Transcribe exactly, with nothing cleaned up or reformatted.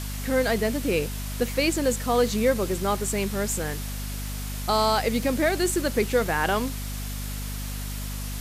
Current identity. The face in his college yearbook is not the same person. Uh, if you compare this to the picture of Adam,